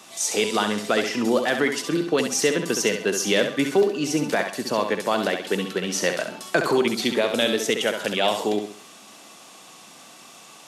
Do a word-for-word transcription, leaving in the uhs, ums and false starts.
Headline inflation will average three point seven percent this year before easing back to target by late twenty twenty-seven, according to Governor Lesetja Kganyago.